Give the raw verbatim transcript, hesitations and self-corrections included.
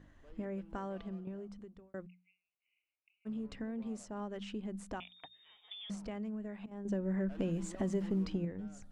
Mary followed him nearly to the door. When he turned, he saw that she had stopped, standing with her hands over her face as if in tears.